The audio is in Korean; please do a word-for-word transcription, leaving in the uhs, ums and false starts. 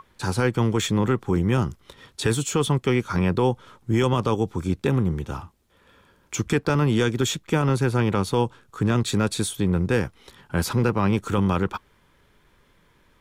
자살 경고 신호를 보이면 재수추어 성격이 강해도 위험하다고 보기 때문입니다. 죽겠다는 이야기도 쉽게 하는 세상이라서 그냥 지나칠 수도 있는데 상대방이 그런 말을